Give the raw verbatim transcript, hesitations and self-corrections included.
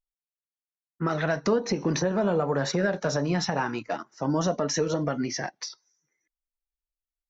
Malgrat tot s'hi conserva l'elaboració d'artesania ceràmica, famosa pels seus envernissats.